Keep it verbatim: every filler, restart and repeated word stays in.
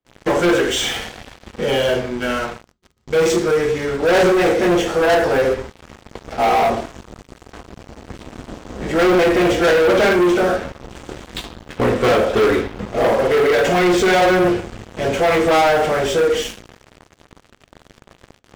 physics. And uh, basically, if you resonate things correctly, um, if you resonate things correctly, what time do we start? twenty-five thirty. Oh, okay, we got twenty-seven and twenty-five, twenty-six.